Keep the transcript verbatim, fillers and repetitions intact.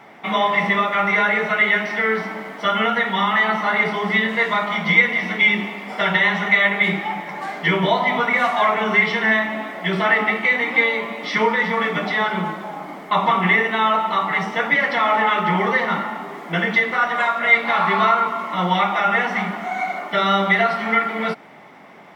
कौम की सेवा करती आ रही है। सारे यंगस्टर्स सानू इन्हां ते मान आ, सारी एसोसीएशन ते बाकी जी एच जी संगीत दा डांस अकैडमी जो बहुत ही वधिया ऑर्गेनाइजेशन है, जो सारे निक्के निक्के छोटे छोटे बच्चों को भंगड़े दे नाल अपने सभ्याचार दे नाल जोड़ते हैं। मैनूं चेता अज मैं अपने घर दे बाहर वाक कर रहा सी तो मेरा स्टूडेंट